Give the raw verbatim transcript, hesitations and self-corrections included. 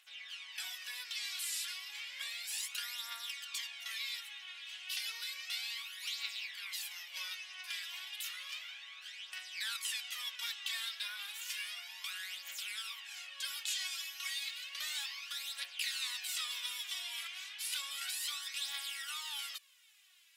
And then you soon may start to breathe, killing the Uyghurs for what they hold true. Nazi propaganda through and through. Don't you remember the camps of the war? Source on their arms.